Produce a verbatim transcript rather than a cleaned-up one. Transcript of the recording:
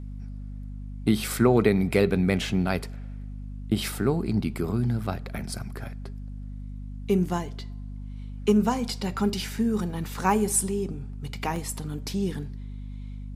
Ich floh den gelben Menschenneid. Ich floh in die grüne Waldeinsamkeit. Im Wald. Im Wald, da konnt ich führen ein freies Leben mit Geistern und Tieren.